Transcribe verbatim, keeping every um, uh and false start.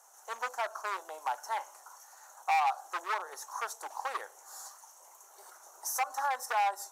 And look how clear it made my tank. Uh, the water is crystal clear. Sometimes, guys,